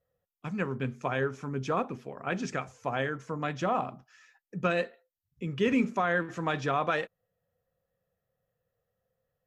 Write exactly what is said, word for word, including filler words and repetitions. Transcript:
I've never been fired from a job before. I just got fired from my job. But in getting fired from my job, I